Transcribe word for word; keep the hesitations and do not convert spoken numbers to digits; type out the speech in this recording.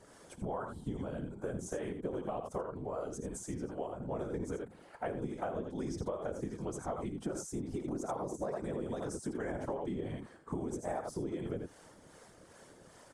more human than, say, Billy Bob Thornton was in season one. One of the things that I, le- I liked least about that season was how he just seemed, he was almost like an alien, like a supernatural being who was absolutely infinite.